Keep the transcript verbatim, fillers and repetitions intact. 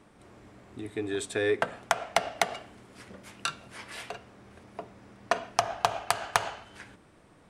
you can just take